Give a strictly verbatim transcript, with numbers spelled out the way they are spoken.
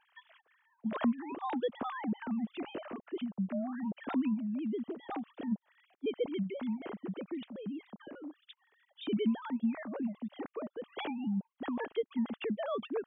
Wondering all the time how Mister Hale could have borne coming to revisit Helston if it had been as the vicar's lady supposed. She did not hear what Missus Hepworth was saying, and left it to Mister Bell to